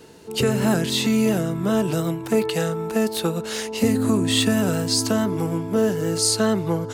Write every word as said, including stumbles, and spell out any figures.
که هرچیم الان بگم به تو یه گوشه از تموم حسم و